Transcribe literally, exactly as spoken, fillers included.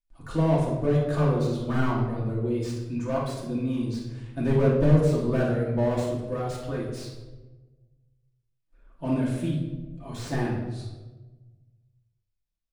A cloth of bright colors is wound round their waist and drops to the knees, and they wear belts of leather embossed with brass plates. On their feet are sandals.